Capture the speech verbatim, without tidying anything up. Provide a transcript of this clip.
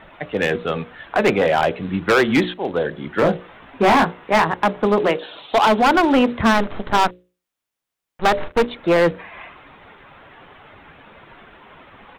mechanism. I think A I can be very useful there, Deidre. Yeah, yeah, absolutely. Well, I want to leave time to talk. Let's switch gears.